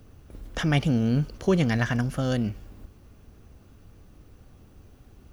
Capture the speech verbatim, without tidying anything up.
ทำไมถึงพูดอย่างนั้นล่ะคะน้องเฟิร์น